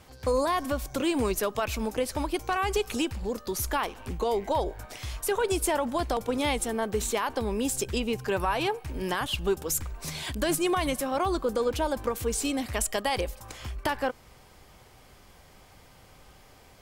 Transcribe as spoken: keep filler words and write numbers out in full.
Ледве втримується у першому українському хіт-параді кліп гурту Sky «Go Go». Сьогодні ця робота опиняється на десятому місці і відкриває наш випуск. До знімання цього ролику долучали професійних каскадерів. Так